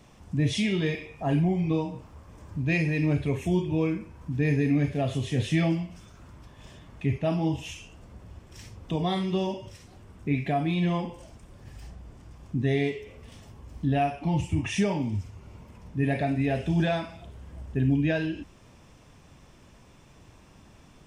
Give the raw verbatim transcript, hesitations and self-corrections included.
decirle al mundo desde nuestro fútbol, desde nuestra asociación, que estamos tomando el camino de la construcción de la candidatura del Mundial